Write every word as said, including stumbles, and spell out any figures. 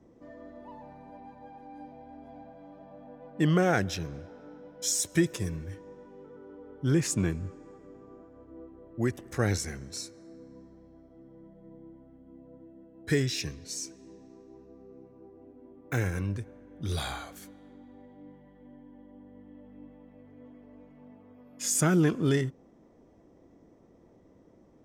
Imagine speaking, listening with presence, patience, and love. Silently